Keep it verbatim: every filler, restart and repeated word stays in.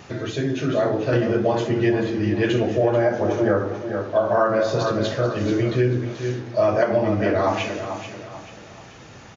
For signatures, I will tell you that once we get into the digital format, which we are, our R M S system is currently moving to, uh, that won't even be an option.